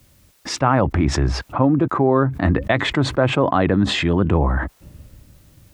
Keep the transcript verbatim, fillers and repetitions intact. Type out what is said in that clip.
Style pieces, home decor, and extra special items she'll adore.